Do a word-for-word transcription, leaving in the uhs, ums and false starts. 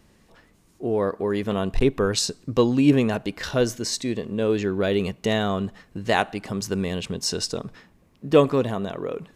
or or even on paper, believing that because the student knows you're writing it down, that becomes the management system. Don't go down that road.